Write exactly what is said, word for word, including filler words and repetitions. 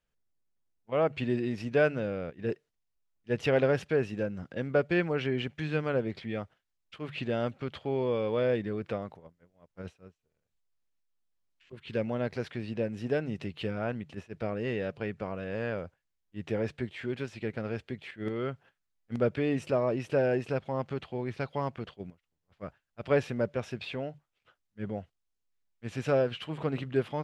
Voilà, puis les, les Zidane, euh, il a, il a tiré le respect, Zidane. Mbappé, moi j'ai j'ai plus de mal avec lui, hein. Je trouve qu'il est un peu trop. Euh, ouais, il est hautain, quoi. Mais bon, après ça, c'est- je trouve qu'il a moins la classe que Zidane. Zidane, il était calme, il te laissait parler, et après il parlait. Euh, il était respectueux, tu vois, c'est quelqu'un de respectueux. Mbappé, il se la, il se la, il se la prend un peu trop, il se la croit un peu trop, moi, je trouve. Enfin, après, c'est ma perception, mais bon. Mais c'est ça, je trouve qu'en équipe de France,